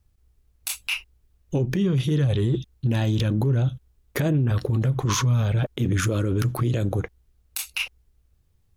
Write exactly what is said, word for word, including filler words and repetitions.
Opiyo Hillary nayiragura kandi nakunda kujwara ebijwaro birikwiragura.